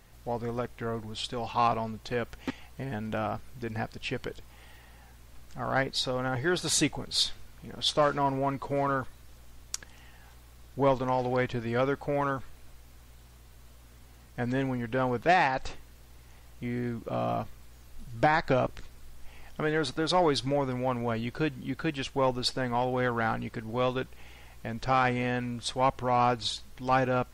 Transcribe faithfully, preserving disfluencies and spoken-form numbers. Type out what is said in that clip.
while the electrode was still hot on the tip and uh, didn't have to chip it. Alright, so now here's the sequence. You know, starting on one corner, welding all the way to the other corner, and then when you're done with that, you uh, back up. I mean, there's there's always more than one way. You could you could just weld this thing all the way around. You could weld it and tie in, swap rods, light up